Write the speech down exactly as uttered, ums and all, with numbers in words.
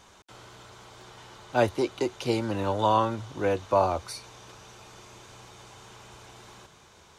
I think it came in a long red box.